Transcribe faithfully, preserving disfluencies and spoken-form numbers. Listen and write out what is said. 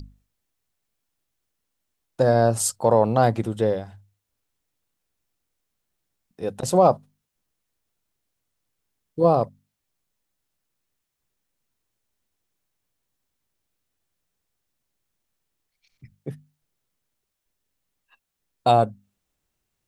Tes corona gitu deh. Ya tes swab. Swab.